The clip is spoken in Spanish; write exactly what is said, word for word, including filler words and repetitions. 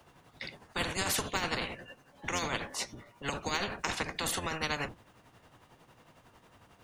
Perdió a su padre, Robert, lo cual afectó su manera de